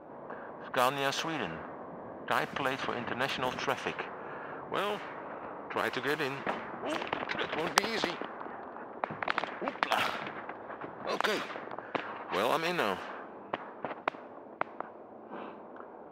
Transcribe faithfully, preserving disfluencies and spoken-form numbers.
Scania Sweden. Type plate for international traffic. Well, try to get in. Ooh, that won't be easy. Oopla. Okay. Well, I'm in now.